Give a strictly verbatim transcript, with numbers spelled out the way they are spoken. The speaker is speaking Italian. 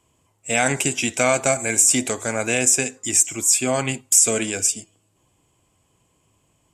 È anche citata nel sito canadese Istruzioni Psoriasi.